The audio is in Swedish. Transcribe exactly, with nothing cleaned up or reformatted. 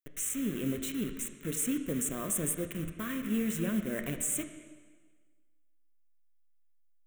C in the cheeks perceive themselves as looking five years younger at six.